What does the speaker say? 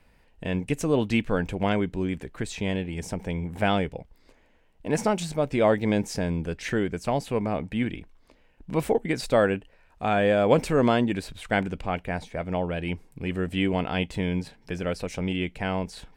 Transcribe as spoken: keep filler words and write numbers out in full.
and gets a little deeper into why we believe that Christianity is something valuable. And it's not just about the arguments and the truth, it's also about beauty. But before we get started, I uh, want to remind you to subscribe to the podcast if you haven't already, leave a review on iTunes, visit our social media accounts,